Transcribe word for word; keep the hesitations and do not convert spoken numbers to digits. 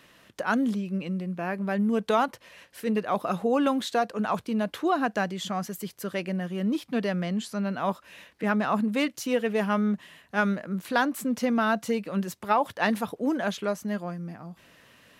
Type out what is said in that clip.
Anliegen in den Bergen, weil nur dort findet auch Erholung statt und auch die Natur hat da die Chance, sich zu regenerieren. Nicht nur der Mensch, sondern auch, wir haben ja auch Wildtiere, wir haben ähm, Pflanzenthematik und es braucht einfach unerschlossene Räume auch.